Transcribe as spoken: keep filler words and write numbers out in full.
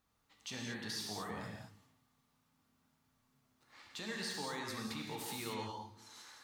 Gender dysphoria. Gender dysphoria is when people feel